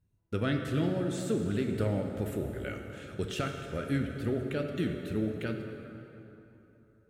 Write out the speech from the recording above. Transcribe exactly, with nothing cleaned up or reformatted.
Det var en klar, solig dag på Fågelön och Chuck var uttråkad, uttråkad